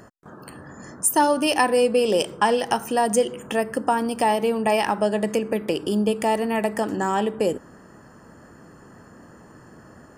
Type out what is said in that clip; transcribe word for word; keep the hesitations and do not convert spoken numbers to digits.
Saudi അറേബ്യയിലെ അൽ അഫ്ലാജിൽ truck പാഞ്ഞ് കയറിയുണ്ടായ അപകടത്തിൽപ്പെട്ട് ഇന്ത്യക്കാരനടക്കം നാലു പേർ